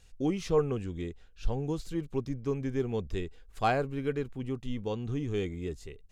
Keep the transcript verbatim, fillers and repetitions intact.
ওই স্বর্ণযুগে সঙ্ঘশ্রীর প্রতিদ্বন্দ্বীদের মধ্যে ফায়ার ব্রিগেডের পুজোটি বন্ধই হয়ে গিয়েছে